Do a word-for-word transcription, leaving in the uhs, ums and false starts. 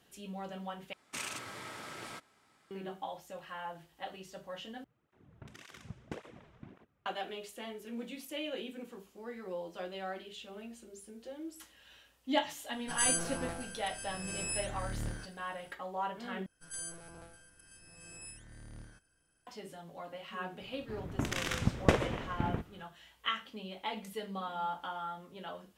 see more than one family to also have at least a portion of. Yeah, that makes sense. And would you say that even for four-year-olds, are they already showing some symptoms? Yes, I mean, I typically get them, and if they are symptomatic, a lot of times autism, or they have behavioral disorders, or they have, you know, acne, eczema, um, you know,